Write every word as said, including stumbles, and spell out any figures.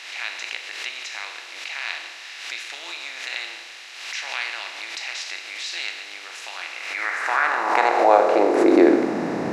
can to get the detail that you can before you then try it on, you test it, you see it, and you refine it. You refine it and get it working for you.